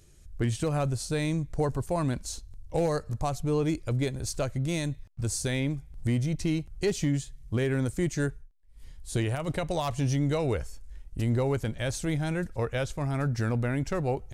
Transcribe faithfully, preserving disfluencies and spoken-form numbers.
but you still have the same poor performance or the possibility of getting it stuck again, the same V G T issues later in the future. So you have a couple options you can go with. You can go with an S three hundred or S four hundred journal bearing turbo